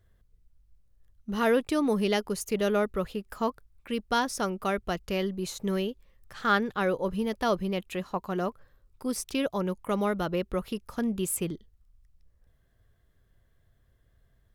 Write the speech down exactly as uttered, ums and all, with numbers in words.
ভাৰতীয় মহিলা কুস্তি দলৰ প্ৰশিক্ষক কৃপা শংকৰ পটেল বিষ্ণোই খান আৰু অভিনেতা অভিনেত্ৰীসকলক কুস্তিৰ অনুক্ৰমৰ বাবে প্ৰশিক্ষণ দিছিল।